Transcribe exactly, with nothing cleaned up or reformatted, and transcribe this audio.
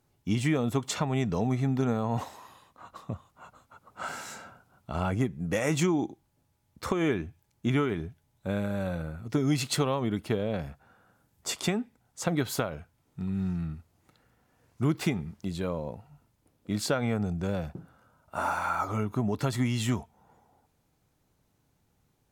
이 주 연속 참으니 너무 힘드네요. 아, 이게 매주 토요일, 일요일, 에, 어떤 의식처럼 이렇게 치킨, 삼겹살, 음, 루틴이죠. 일상이었는데, 아, 그걸 그 못하시고 이 주.